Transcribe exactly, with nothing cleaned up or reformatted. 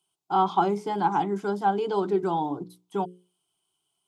呃，好一些呢？还是说像 Lidl 这种这种